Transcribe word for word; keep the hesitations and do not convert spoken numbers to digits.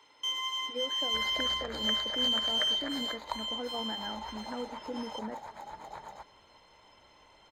Ljoša Ustitel unustab viimase aasta sündmused nagu halva unenäo ning naudib filmi kommertsi.